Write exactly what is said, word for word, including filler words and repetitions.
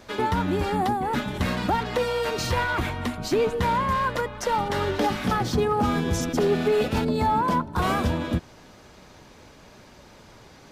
But being shy, she's never told you how she wants to be in your